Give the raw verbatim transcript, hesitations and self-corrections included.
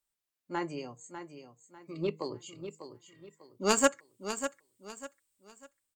Надеялся, надеялся, не получилось, не получилось. Глаза, глаза, глаза, глаза.